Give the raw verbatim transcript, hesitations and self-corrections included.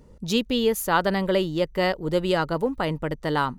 G B S சாதனங்களை இயக்க உதவியாகவும் பயன்படுத்தலாம்.